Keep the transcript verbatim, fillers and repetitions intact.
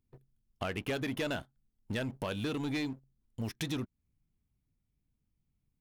അടിക്കാതിരിക്കാനാ ഞാൻ പല്ലെറുമുകയും മുഷ്ടിച്ചുരു